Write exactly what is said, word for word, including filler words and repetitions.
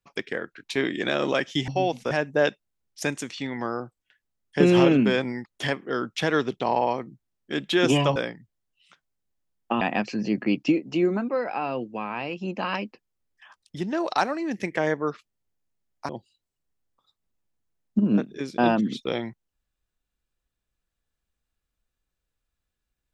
the character too, you know, like he whole had that sense of humor. His mm. husband, Kev, or Cheddar the dog, it just yeah. the thing. Oh, I absolutely agree. Do Do you remember uh, why he died? You know, I don't even think I ever. Oh, hmm. That is interesting. Um,